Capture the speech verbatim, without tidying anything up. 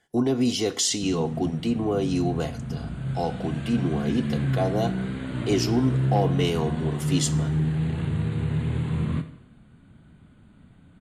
Una bijecció contínua i oberta o contínua i tancada és un homeomorfisme.